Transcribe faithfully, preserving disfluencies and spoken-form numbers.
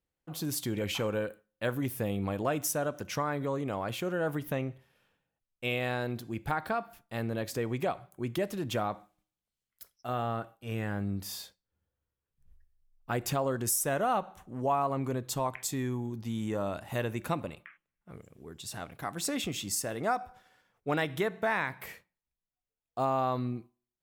to the studio, I showed her everything, my light setup, the triangle, you know, I showed her everything. And we pack up, and the next day we go. We get to the job, uh, and I tell her to set up while I'm going to talk to the uh, head of the company. I mean, we're just having a conversation. She's setting up. When I get back, um,